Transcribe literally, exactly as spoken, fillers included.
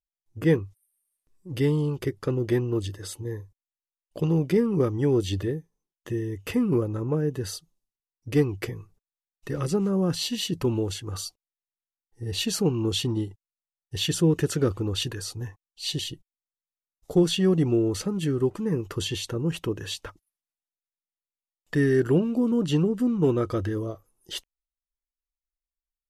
原、原因結果の原の字ですね。この原は名字で、で、賢は名前です。元賢。で、あざ名は子子と申します。え子孫の子に、思想哲学の子ですね。子子。孔子よりもさんじゅうろくねん年下の人でした。で、論語の字の文の中では、